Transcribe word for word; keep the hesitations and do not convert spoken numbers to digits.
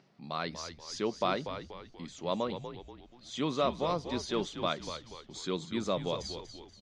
mas seu pai e sua mãe. Se os avós de seus pais, os seus bisavós,